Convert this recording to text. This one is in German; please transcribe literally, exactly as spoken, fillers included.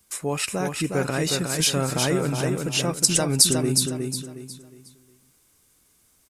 Vorschlag, Vorschlag die Bereiche Fischerei und Landwirtschaft zusammenzulegen.